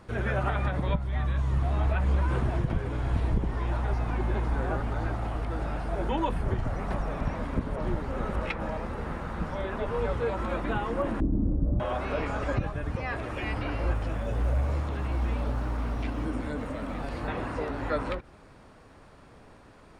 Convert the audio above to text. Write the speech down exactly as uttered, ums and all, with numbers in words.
Wolf. Ja.